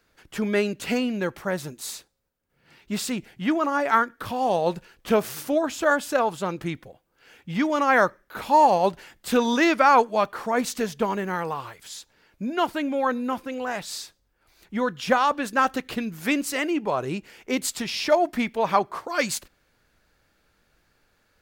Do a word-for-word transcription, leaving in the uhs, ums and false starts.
to maintain their presence. You see, you and I aren't called to force ourselves on people. You and I are called to live out what Christ has done in our lives. Nothing more, nothing less. Your job is not to convince anybody. It's to show people how Christ